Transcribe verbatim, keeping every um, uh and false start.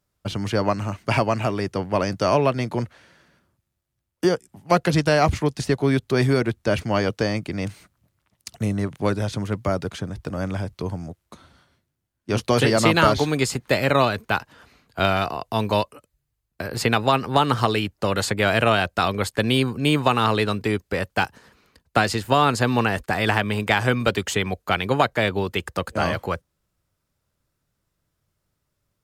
semmoisia vanha, vähän vanhan liiton valintoja. Olla niin kuin, vaikka siitä ei absoluuttisesti joku juttu ei hyödyttäisi mua jotenkin, niin, niin, niin voi tehdä semmoisen päätöksen, että no en lähde tuohon mukaan. Jos toisen si- janan Siinä pääs... on kumminkin sitten ero, että ö, onko siinä van, vanhaliittoudessakin on eroja, että onko sitten niin, niin vanhan liiton tyyppi, että tai siis vaan semmoinen, että ei lähde mihinkään hömpötyksiin mukaan, niin kuin vaikka joku TikTok tai Joo. joku, että